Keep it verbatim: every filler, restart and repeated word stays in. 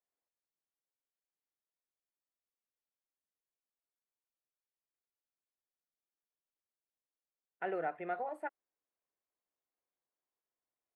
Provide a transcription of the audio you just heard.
Allora, prima cosa